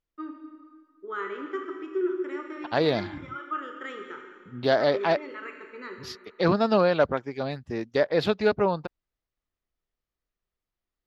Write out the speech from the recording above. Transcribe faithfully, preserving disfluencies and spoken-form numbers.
Mm, cuarenta capítulos creo que vi Ah, que es, ya. ya voy por el treinta. Ya, Creo eh, que ya ah, voy en la recta final. es es una novela prácticamente. Ya, eso te iba a preguntar.